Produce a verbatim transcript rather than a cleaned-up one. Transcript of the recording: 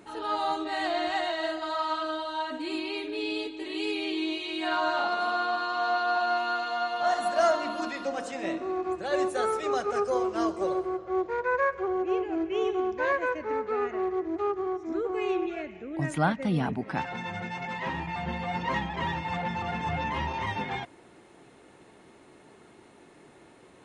Zdravica svima tako naokolo. Vino pivo, bada se drugara. Sluga im je Dunav. Od Zlata jabuka.